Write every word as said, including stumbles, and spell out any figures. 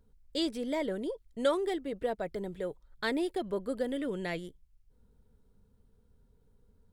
ఈ జిల్లాలోని నోంగల్బిబ్రా పట్టణంలో అనేక బొగ్గు గనులు ఉన్నాయి.